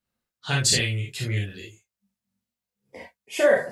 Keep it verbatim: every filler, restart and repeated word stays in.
hunting community? Sure.